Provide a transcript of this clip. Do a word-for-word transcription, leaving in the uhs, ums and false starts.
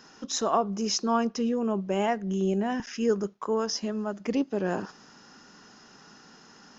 Doe't se op dy sneintejûn op bêd giene, fiel de koars him wat griperich.